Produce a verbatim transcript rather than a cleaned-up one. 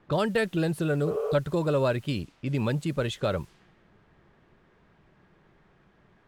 Contact లెన్సులను తట్టుకోగల వారికి ఇది మంచి పరిష్కారం.